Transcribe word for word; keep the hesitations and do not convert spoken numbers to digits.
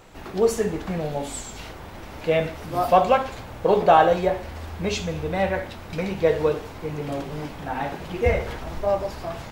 وصل لاتنين ونص. كام؟ من فضلك رد عليا مش من دماغك، من الجدول اللي موجود معاك في الكتاب.